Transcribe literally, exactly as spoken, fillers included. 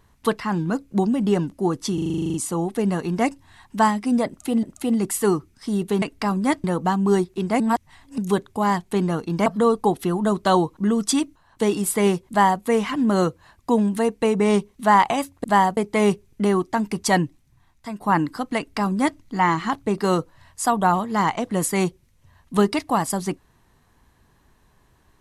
vượt hẳn mức bốn mươi điểm của chỉ số vê en Index và ghi nhận phiên phiên lịch sử khi vê en cao nhất en ba mươi Index vượt qua vê en Index. Đôi cổ phiếu đầu tàu Blue Chip, vê i xê và vê hát em cùng vê pê bê và S và pê tê đều tăng kịch trần. Thanh khoản khớp lệnh cao nhất là hát pê giê, sau đó là ép lờ xê. Với kết quả giao dịch